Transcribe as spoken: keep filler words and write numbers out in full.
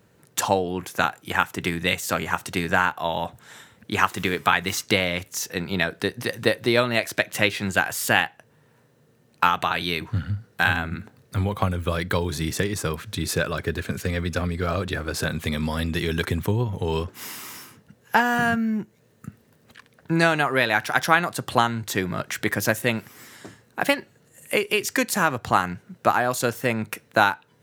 told that you have to do this or you have to do that or you have to do it by this date. And, you know, the the, the only expectations that are set are by you. Mm-hmm. Um, and what kind of like goals do you set yourself? Do you set like a different thing every time you go out? Do you have a certain thing in mind that you're looking for, or? Um, no, not really. I try, I try not to plan too much because I think, I think it, it's good to have a plan, but I also think that